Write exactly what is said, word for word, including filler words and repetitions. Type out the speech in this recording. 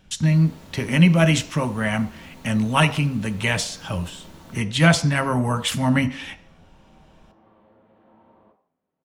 listening to anybody's program and liking the guest hosts. It just never works for me.